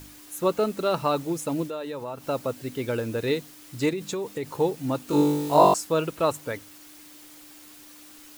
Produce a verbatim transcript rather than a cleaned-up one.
ಸ್ವತಂತ್ರ ಹಾಗೂ ಸಮುದಾಯ ವಾರ್ತಾ ಪತ್ರಿಕೆಗಳೆಂದರೆ ಜೆರಿಚೋ ಎಖೋ ಮತ್ತು ಆಕ್ಸ್ಫರ್ಡ್ ಪ್ರಾಸ್ಪೆಕ್ಟ್.